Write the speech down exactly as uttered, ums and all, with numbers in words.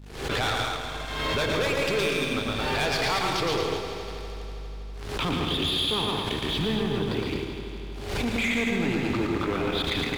The great dream has come true. Thomas is soft as melody. It should make good grass cut.